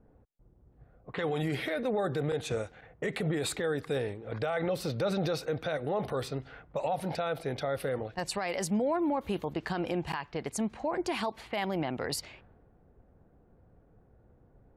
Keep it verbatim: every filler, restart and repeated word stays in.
Okay, when you hear the word dementia, it can be a scary thing. A diagnosis doesn't just impact one person, but oftentimes the entire family. That's right. As more and more people become impacted, it's important to help family members